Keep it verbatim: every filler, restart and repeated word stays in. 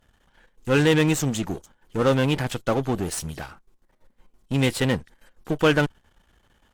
열네 명이 숨지고 여러 명이 다쳤다고 보도했습니다. 이 매체는 폭발 당